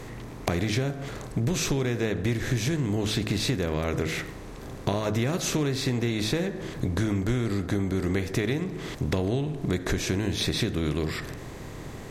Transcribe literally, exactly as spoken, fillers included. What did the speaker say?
Ayrıca bu surede bir hüzün musikisi de vardır. Adiyat suresinde ise gümbür gümbür mehterin, davul ve kösünün sesi duyulur.